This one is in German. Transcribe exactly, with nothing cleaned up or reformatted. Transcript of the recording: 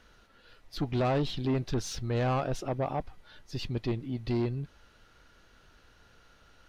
Zugleich lehnte Smer es aber ab, sich mit den Ideen